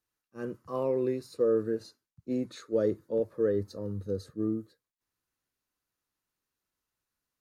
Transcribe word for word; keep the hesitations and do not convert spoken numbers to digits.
An hourly service each way operates on this route.